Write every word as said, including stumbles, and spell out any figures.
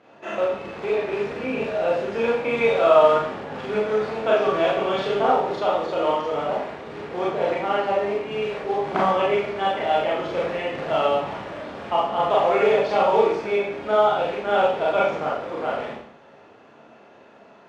Basically सिलसिले के production का जो नया कमर्शियल था उसका उसका लॉन्च हो रहा था। वो दिखाना चाहते हैं कि वो हमारे कितना क्या कुछ करते हैं, आप आपका हॉलीडे अच्छा हो इसलिए कितना कितना खर्च उठाते हैं।